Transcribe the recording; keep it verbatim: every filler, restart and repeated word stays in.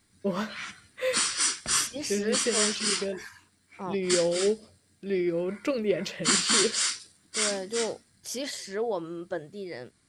我其实现在是一个旅游、嗯、旅游重点城市。对，就其实我们本地人